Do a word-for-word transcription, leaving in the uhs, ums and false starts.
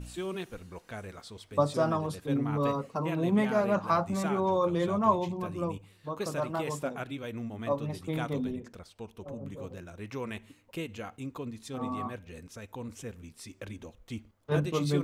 per bloccare la sospensione delle fermate e alleviare il disagio causato ai cittadini. Questa richiesta arriva in un momento delicato per il trasporto pubblico della regione, che è già in condizioni di emergenza e con servizi ridotti. La decisione